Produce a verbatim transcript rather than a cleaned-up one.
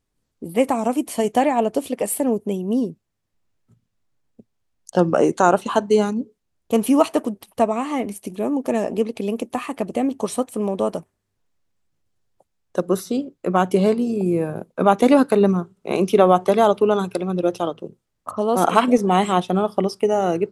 ازاي تعرفي تسيطري على طفلك اساسا وتنيميه؟ طب تعرفي حد يعني؟ كان في واحده كنت متابعاها على انستجرام، ممكن اجيب لك اللينك بتاعها، كانت بتعمل كورسات في الموضوع ده. طب بصي ابعتيها لي، ابعتيها لي وهكلمها. يعني انتي لو بعتيها لي على طول انا هكلمها دلوقتي على طول. خلاص. هحجز معاها عشان انا خلاص كده جبت